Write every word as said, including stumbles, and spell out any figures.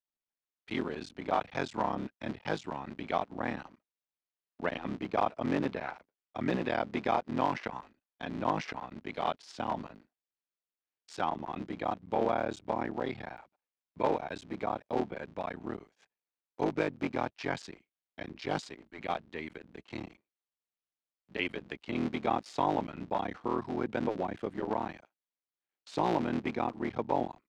Perez begot Hezron, and Hezron begot Ram. Ram begot Amminadab. Amminadab begot Nahshon, and Nahshon begot Salmon. Salmon begot Boaz by Rahab. Boaz begot Obed by Ruth. Obed begot Jesse, and Jesse begot David the king. David the king begot Solomon by her who had been the wife of Uriah. Solomon begot Rehoboam,